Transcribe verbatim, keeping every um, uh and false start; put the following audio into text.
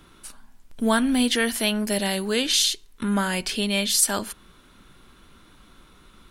One major thing that I wish my teenage self